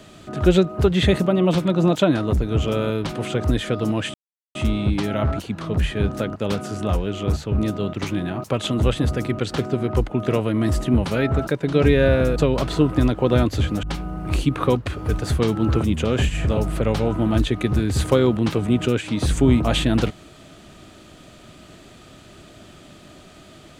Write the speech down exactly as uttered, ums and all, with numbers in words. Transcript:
Tylko że to dzisiaj chyba nie ma żadnego znaczenia, dlatego że powszechnej świadomości rap i hip-hop się tak dalece zlały, że są nie do odróżnienia. Patrząc właśnie z takiej perspektywy popkulturowej, mainstreamowej, te kategorie są absolutnie nakładające się na hip-hop tę swoją buntowniczość zaoferował w momencie, kiedy swoją buntowniczość i swój właśnie under